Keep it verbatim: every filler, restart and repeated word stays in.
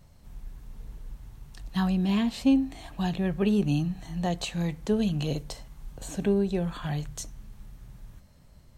Now imagine while you're breathing that you're doing it through your heart.